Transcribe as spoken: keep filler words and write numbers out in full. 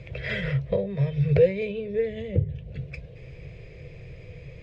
Oh, my baby.